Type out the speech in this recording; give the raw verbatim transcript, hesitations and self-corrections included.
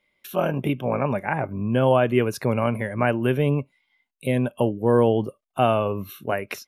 fun people. And I'm like, I have no idea what's going on here. Am I living in a world of like